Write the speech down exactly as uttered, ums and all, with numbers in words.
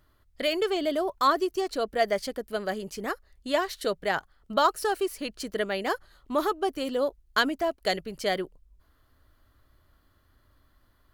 రెండువేలలో ఆదిత్య చోప్రా దర్శకత్వం వహించిన ash Chopra box office hit చిత్రమైన మొహబ్బతేలో అమితాబ్ కనిపించారు.